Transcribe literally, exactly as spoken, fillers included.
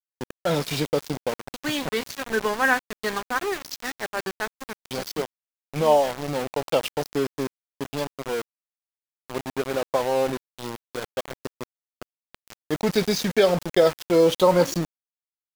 C'est un sujet facile. Oui, bien sûr, mais bon, voilà, c'est bien d'en parler aussi, il hein, n'y a pas de tabou. Bien sûr. Non, non, non, au contraire, je pense que c'est, c'est bien pour, pour libérer la parole. Et puis, écoute, c'était super en tout cas, je, je te remercie.